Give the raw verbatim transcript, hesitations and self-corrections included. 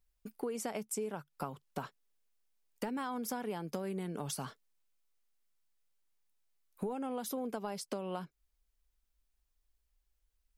Pikkuisä etsii rakkautta. Tämä on sarjan toinen osa. Huonolla suuntavaistolla